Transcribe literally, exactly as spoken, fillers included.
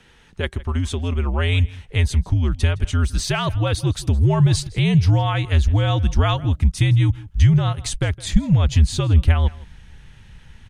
that could produce a little bit of rain and some cooler temperatures. The southwest looks the warmest and dry as well. The drought will continue. Do not expect too much in Southern California.